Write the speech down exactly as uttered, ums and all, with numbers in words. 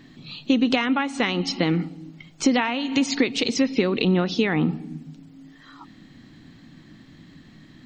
He began by saying to them, "Today this scripture is fulfilled in your hearing."